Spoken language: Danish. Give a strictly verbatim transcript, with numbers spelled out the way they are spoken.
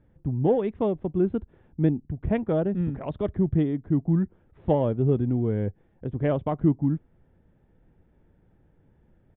Du må ikke for, for Blizzard, men du kan gøre det. Mm. Du kan også godt købe, købe guld for, hvad hedder det nu, øh, altså du kan også bare købe guld